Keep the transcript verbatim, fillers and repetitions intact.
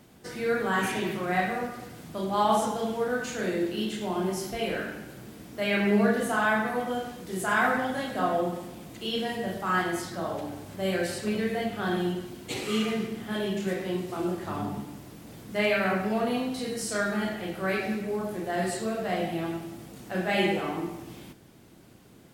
Pure, lasting forever. The laws of the Lord are true, each one is fair. They are more desirable, desirable than gold, even the finest gold. They are sweeter than honey, even honey dripping from the comb. They are a warning to the servant, a great reward for those who obey him, obey them.